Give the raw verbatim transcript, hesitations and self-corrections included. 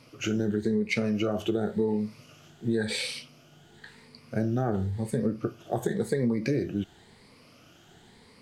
And everything would change after that. Well, yes and no. I think we. I think the thing we did was